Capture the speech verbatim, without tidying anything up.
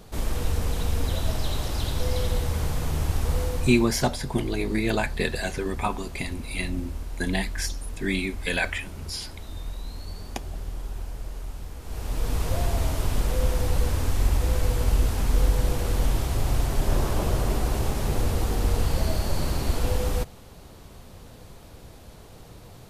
He was subsequently re-elected as a Republican in the next three elections.